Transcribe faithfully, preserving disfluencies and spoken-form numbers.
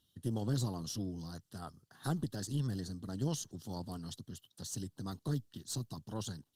Timo Vesalan suulla, että hän pitäisi ihmeellisempänä, jos U F O-havainnoista pystyttäisiin selittämään kaikki sata prosenttia.